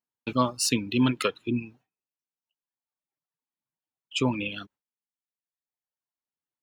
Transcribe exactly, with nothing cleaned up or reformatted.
แล้วก็สิ่งที่มันเกิดขึ้นช่วงนี้ครับ